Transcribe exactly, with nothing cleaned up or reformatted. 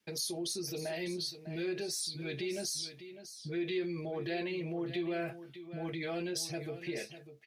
and sources, the names Murdus, Murdinus, Murdium, Mordani, Mordua, Mordionis have appeared.